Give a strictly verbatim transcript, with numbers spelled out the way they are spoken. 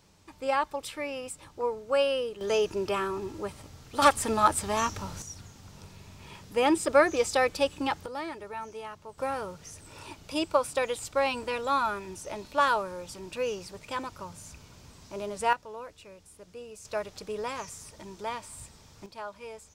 The apple trees were way laden down with lots and lots of apples. Then suburbia started taking up the land around the apple groves. People started spraying their lawns and flowers and trees with chemicals. And in his apple orchards, the bees started to be less and less until his